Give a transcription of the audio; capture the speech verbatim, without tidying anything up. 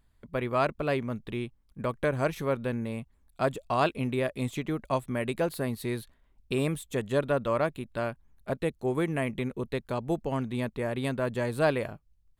ਪਰਿਵਾਰ ਭਲਾਈ ਮੰਤਰੀ ਡਾਕਟਰ ਹਰਸ਼ ਵਰਧਨ ਨੇ ਅੱਜ all India institute of medical sciences AIIMS, Jhajjar ਦਾ ਦੌਰਾ ਕੀਤਾ ਅਤੇ ਕੋਵਿਡ ਉੱਨੀ ਉੱਤੇ ਕਾਬੂ ਪਾਉਣ ਦੀਆਂ ਤਿਆਰੀਆਂ ਦਾ ਜਾਇਜ਼ਾ ਲਿਆ।